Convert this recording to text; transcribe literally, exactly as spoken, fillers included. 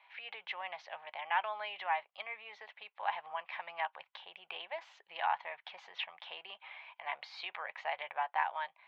for you to join us over there. Not only do I have interviews with people, I have one coming up with Katie Davis, the author of Kisses from Katie, and I'm super excited about that one.